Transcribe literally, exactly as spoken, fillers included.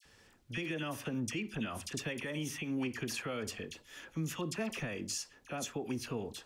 big enough and deep enough to take anything we could throw at it. And for decades, that's what we thought.